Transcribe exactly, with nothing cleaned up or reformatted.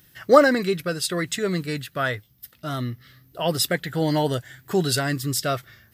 One, I'm engaged by the story. Two, I'm engaged by um, all the spectacle and all the cool designs and stuff.